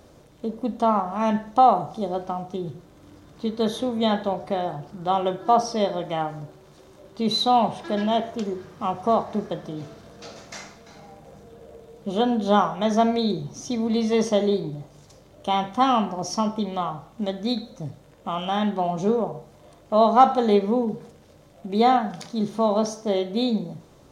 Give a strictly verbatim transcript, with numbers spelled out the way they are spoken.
Écoutant un pas qui retentit, tu te souviens ton cœur, dans le passé regarde. Tu songes que n'est-il encore tout petit. Jeunes gens, mes amis, si vous lisez ces lignes, qu'un tendre sentiment me dicte en un bonjour, oh rappelez-vous bien qu'il faut rester digne